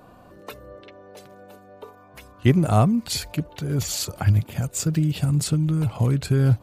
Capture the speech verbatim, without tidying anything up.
Jeden Abend gibt es eine Kerze, die ich anzünde. Heute